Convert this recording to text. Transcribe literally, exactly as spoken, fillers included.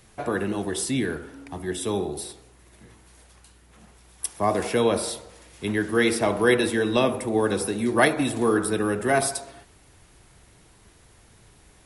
shepherd and overseer of your souls. Father, show us in your grace how great is your love toward us, that you write these words that are addressed